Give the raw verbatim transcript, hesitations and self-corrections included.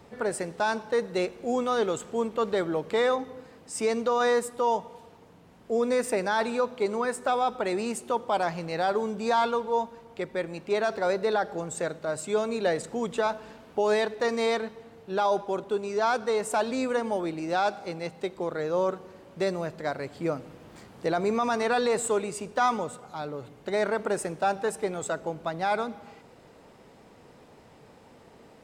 Representante de uno de los puntos de bloqueo, siendo esto un escenario que no estaba previsto para generar un diálogo que permitiera a través de la concertación y la escucha poder tener la oportunidad de esa libre movilidad en este corredor de nuestra región. De la misma manera le solicitamos a los tres representantes que nos acompañaron